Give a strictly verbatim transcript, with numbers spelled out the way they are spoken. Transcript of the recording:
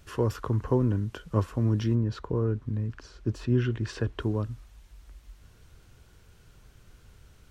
fourth component of homogeneous coordinates, it's usually set to one.